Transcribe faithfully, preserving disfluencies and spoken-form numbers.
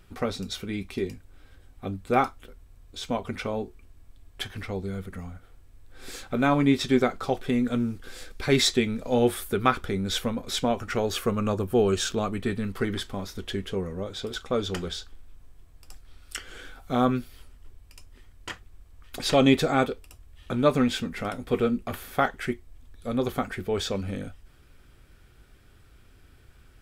presence for the E Q, and that smart control to control the overdrive. And now we need to do that copying and pasting of the mappings from smart controls from another voice like we did in previous parts of the tutorial, right? So let's close all this. Um, so I need to add another instrument track and put an, a factory, another factory voice on here.